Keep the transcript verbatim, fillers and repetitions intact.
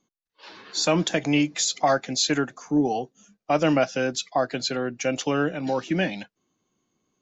Some techniques are considered cruel; other methods are considered gentler and more humane.